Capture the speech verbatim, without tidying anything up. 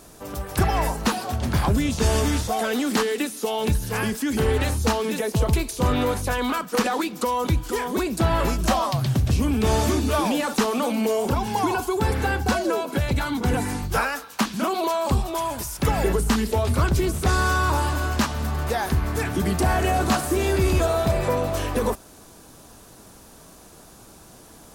Come on. Are we sure? Can you hear this song? If you hear this song, get your kicks on. No time, my brother, we gone. We gone, we gone, we gone. You know, you know. Me I tell no more. no more. We not for waste time for no pagan brothers. Huh? No more. No more. Let's go. They go see me for countryside. Yeah. You be there, they go see me. Oh. They go